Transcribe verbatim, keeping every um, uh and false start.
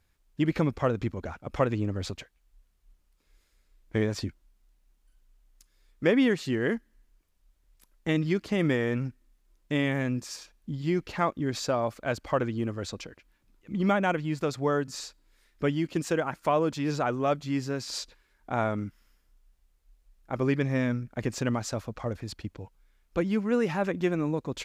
You become a part of the people of God, a part of the universal church. Maybe that's you. Maybe you're here and you came in and you count yourself as part of the universal church. You might not have used those words, but you consider, I follow Jesus, I love Jesus, um, I believe in him, I consider myself a part of his people. But you really haven't given the local church